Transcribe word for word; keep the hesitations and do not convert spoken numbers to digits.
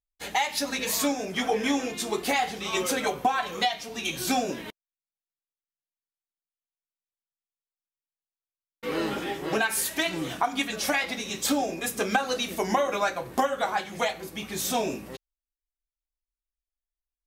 Actually assume you immune to a casualty until your body naturally exhumed. When I spit, I'm giving tragedy a tune. It's the melody for murder, like a burger, how you rappers be consumed.